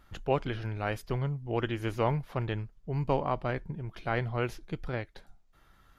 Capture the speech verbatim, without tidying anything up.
In sportlichen Leistungen wurde die Saison von den Umbauarbeiten im Kleinholz geprägt.